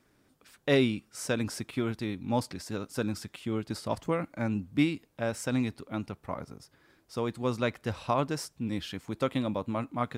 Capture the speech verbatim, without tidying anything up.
A, selling security, mostly selling security software, and B, uh, selling it to enterprises. So it was like the hardest niche. If we're talking about mar market